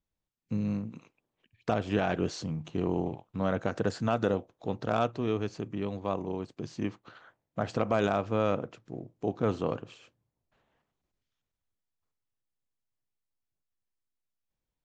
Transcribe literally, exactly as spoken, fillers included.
um estagiário, assim, que eu não era carteira assinada, era contrato, eu recebia um valor específico, mas trabalhava, tipo, poucas horas.